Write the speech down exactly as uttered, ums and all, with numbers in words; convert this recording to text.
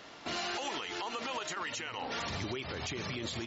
Only on the Military Channel. UEFA Champions League.